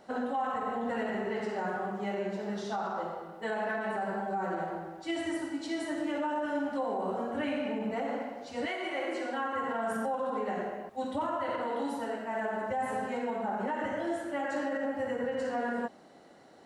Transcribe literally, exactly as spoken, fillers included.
în toate punctele de trecere a frontierei, cele șapte, de la granița cu Ungaria, ce este suficient să fie luată în două, în trei puncte și redirecționate transporturile cu toate produsele care ar putea să fie contaminate înspre acele puncte de trecere ale